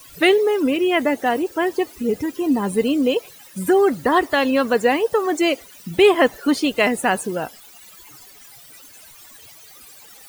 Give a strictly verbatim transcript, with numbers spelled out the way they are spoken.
Film میں میری اداکاری پر جب تھیٹر کے ناظرین نے زوردار تالیاں بجائیں تو مجھے بے حد خوشی کا احساس ہوا۔